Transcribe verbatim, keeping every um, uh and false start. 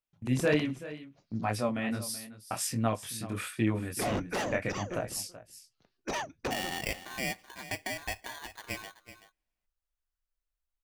Diz aí, mais ou menos, a sinopse do filme, assim, o que é que acontece.